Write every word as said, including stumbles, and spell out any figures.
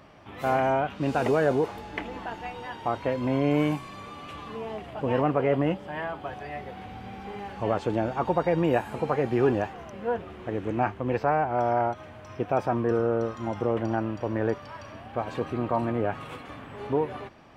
Uh, minta dua ya Bu. Ini pakai pakai mie. Bu Irman pakai mie. Saya baksonya aja. Oh baksonya. Aku pakai mie ya. Aku pakai bihun ya. Bihun. Pakai bihun. Nah pemirsa, uh, kita sambil ngobrol dengan pemilik bakso King Kong ini ya. Bu,